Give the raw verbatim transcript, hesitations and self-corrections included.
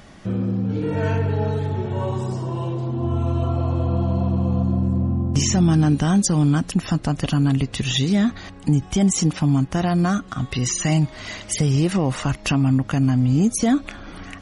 Isa manan-danja ao anatin'ny fantanterana ny liturgia ny teny sy ny famantarana ampiasaina izay efa ho faritra manokana mihitsy a